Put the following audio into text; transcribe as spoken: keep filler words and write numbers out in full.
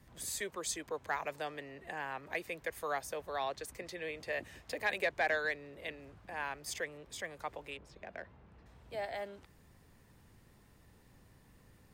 super, super proud of them. And um, I think that for us overall, just continuing to, to kind of get better and, and um, string, string a couple games together. Yeah. And